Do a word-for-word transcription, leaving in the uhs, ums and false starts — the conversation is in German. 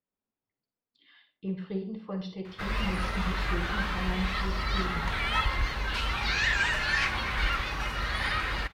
Im Frieden von Stettin mussten die Schweden keinen Krieg führen.